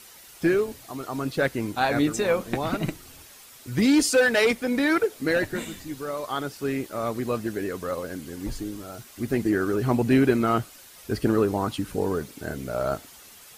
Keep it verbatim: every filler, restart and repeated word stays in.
Two. I'm, I'm unchecking. Uh, me too. One. one. The Sir Nathan, dude. Merry Christmas to you, bro. Honestly, uh, we loved your video, bro, and, and we seem uh, we think that you're a really humble dude, and uh, this can really launch you forward. And uh,